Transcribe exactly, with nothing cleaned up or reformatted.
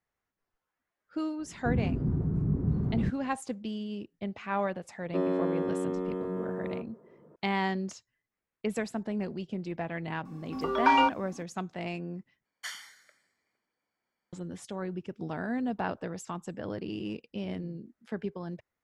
who's hurting and who has to be in power that's hurting before we listen to people who are hurting? And is there something that we can do better now than they did then? Or is there something in the story we could learn about the responsibility in for people in